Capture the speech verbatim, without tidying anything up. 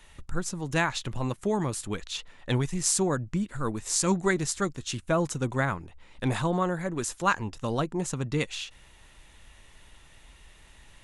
Percival dashed upon the foremost witch, and with his sword beat her with so great a stroke that she fell to the ground, and the helm on her head was flattened to the likeness of a dish.